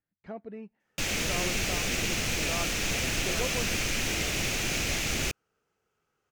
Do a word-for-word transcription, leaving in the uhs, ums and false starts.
company. So what was